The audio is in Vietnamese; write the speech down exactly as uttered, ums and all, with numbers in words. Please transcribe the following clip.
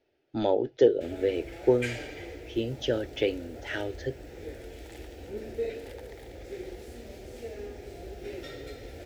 Mẫu tượng về quân khiến cho Trình thao thức.